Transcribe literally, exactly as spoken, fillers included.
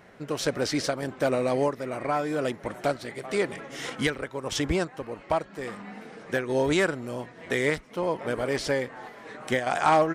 precisamente a la labor de la radio, a la importancia que tiene, y el reconocimiento por parte del gobierno de esto me parece que habla